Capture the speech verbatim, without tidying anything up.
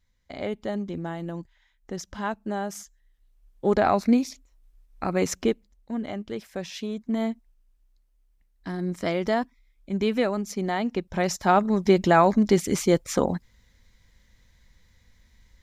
Eltern, die Meinung des Partners oder auch nicht. Aber es gibt unendlich verschiedene ähm, Felder, in die wir uns hineingepresst haben und wir glauben, das ist jetzt so.